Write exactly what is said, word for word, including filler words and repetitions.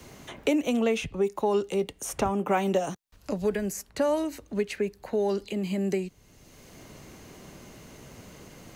In English, we call it stone grinder. A wooden stove, which we call in Hindi